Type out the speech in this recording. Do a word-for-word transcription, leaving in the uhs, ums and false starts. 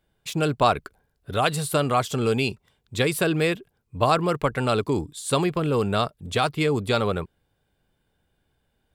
National park Rajasthan రాష్ట్రంలోని జైసల్మేర్, బార్మర్ పట్టణాలకు సమీపంలో ఉన్న జాతీయ ఉద్యానవనం.